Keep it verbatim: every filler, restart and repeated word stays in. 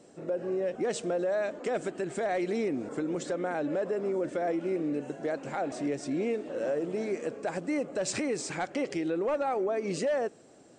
البدنية يشمل كافة الفاعلين في المجتمع المدني والفاعلين بطبيعة الحال السياسيين لتحديد تشخيص حقيقي للوضع وإيجاد